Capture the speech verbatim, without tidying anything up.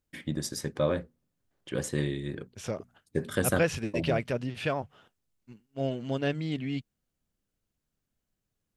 puis de se séparer. Tu vois, c'est C'est ça. c'est très simple Après, c'est des pour moi. caractères différents. Mon, mon ami, lui,